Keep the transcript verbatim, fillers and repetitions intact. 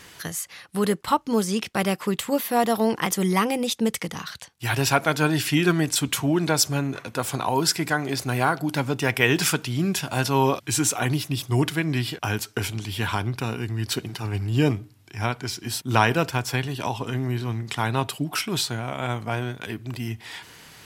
wurde Popmusik bei der Kulturförderung also lange nicht mitgedacht. Ja, das hat natürlich viel damit zu tun, dass man davon ausgegangen ist, naja gut, da wird ja Geld verdient, also ist es eigentlich nicht notwendig, als öffentliche Hand da irgendwie zu intervenieren. Ja, das ist leider tatsächlich auch irgendwie so ein kleiner Trugschluss, ja, weil eben die